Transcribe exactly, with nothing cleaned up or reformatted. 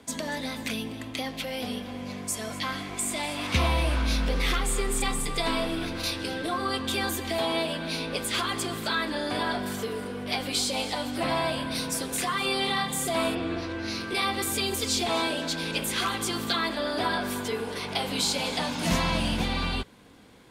But I think they're pretty, so I say, hey, been high since yesterday. You know it kills the pain. It's hard to find a love through every shade of grey. So tired of the same, never seems to change. It's hard to find a love through every shade of grey.